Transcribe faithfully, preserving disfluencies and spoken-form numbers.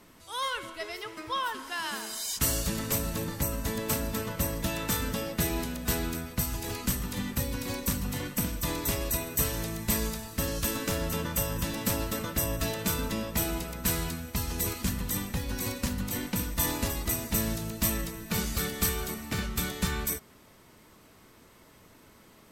Уж, говеню полька!